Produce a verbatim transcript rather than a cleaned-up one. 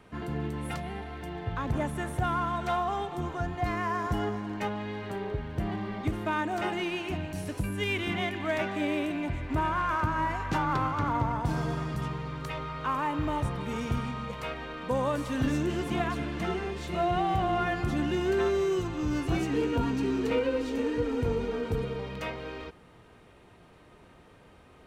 I guess it's all over now. You finally succeeded in breaking my heart. I must be born to lose you, born to lose you. Born to lose you.